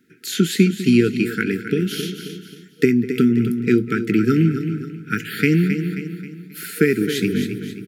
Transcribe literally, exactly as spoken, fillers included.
Susi tiotijaletos, tenton eupatridon, argen, ferusin.